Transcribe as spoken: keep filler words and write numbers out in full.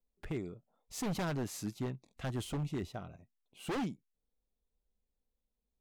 配额，剩下的时间他就松懈下来。所以